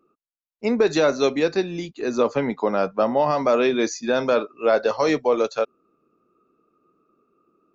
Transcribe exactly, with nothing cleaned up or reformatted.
این به جذابیت لیگ اضافه می‌کند و ما هم برای رسیدن به رده‌های بالاتر